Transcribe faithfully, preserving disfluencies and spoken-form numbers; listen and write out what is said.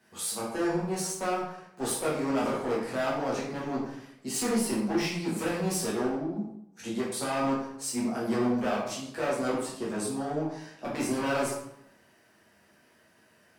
do svatého města, postaví ho na vrchole chrámu a řekne mu, jsi-li syn Boží, vrhni se dolů, vždyť je psáno, svým andělům dá příkaz, na ruce tě vezmou, aby z nenaraz...